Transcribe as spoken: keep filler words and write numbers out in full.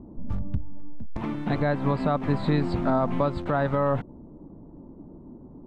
Hi guys, what's up? This is uh, bus driver